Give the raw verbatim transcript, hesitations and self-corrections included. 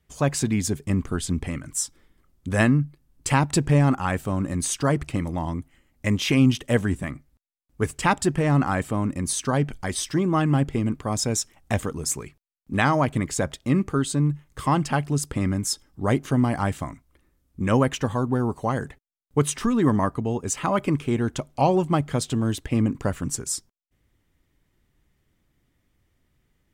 complexities of in-person payments. Then, Tap to Pay on iPhone and Stripe came along and changed everything. With Tap to Pay on iPhone and Stripe, I streamlined my payment process effortlessly. Now I can accept in-person, contactless payments right from my iPhone. No extra hardware required. What's truly remarkable is how I can cater to all of my customers' payment preferences.